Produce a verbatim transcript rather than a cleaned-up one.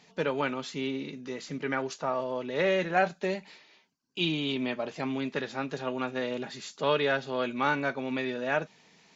Pero bueno, sí, de, siempre me ha gustado leer el arte y me parecían muy interesantes algunas de las historias o el manga como medio de arte.